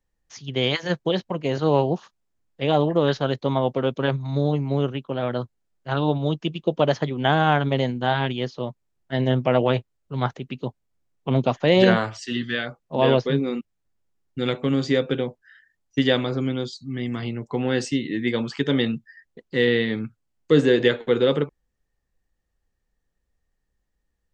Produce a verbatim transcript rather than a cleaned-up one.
Si de ese después, porque eso, uff, pega duro eso al estómago, pero, pero es muy, muy rico, la verdad. Es algo muy típico para desayunar, merendar y eso, en, en Paraguay, lo más típico. Con un café Ya, sí, vea, o algo vea, pues así. no, no la conocía, pero sí, ya más o menos me imagino cómo es. Y digamos que también, eh, pues de, de acuerdo a la